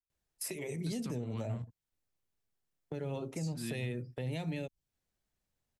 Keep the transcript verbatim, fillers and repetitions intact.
Se ve bien Está de muy verdad, bueno. pero que no Sí. sé, tenía miedo.